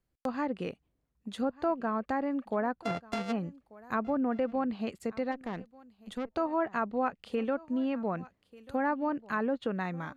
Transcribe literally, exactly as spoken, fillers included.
ᱡᱚᱦᱟᱨ ᱜᱮ ᱡᱷᱚᱛᱚ ᱜᱟᱶᱛᱟ ᱨᱮᱱ ᱠᱚᱲᱟ ᱠᱚ ᱛᱮᱦᱮᱧ ᱟᱵᱚ ᱱᱚᱰᱮ ᱵᱚᱱ ᱦᱮᱡ ᱥᱮᱴᱮᱨ ᱟᱠᱟᱱ ᱡᱷᱚᱛᱚ ᱦᱚᱲ ᱟᱵᱚᱣᱟᱜ ᱠᱷᱮᱞᱳᱰ ᱱᱤᱭᱮ ᱵᱚᱱ ᱛᱷᱚᱲᱟ ᱵᱚᱱ ᱟᱞᱳᱪᱚᱱᱟᱭ ᱢᱟ᱾